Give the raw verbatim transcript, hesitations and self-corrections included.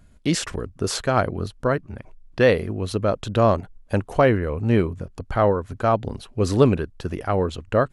Eastward the sky was brightening. Day was about to dawn, and Kwairyō knew that the power of the goblins was limited to the hours of darkness.